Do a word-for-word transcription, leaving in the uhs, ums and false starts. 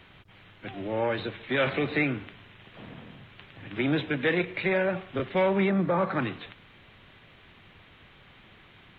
But war is a fearful thing, and we must be very clear before we embark on it.